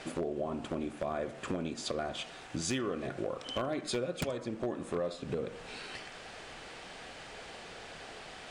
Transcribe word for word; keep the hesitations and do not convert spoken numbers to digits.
four one two five two zero slash zero network. All right, so that's why it's important for us to do it.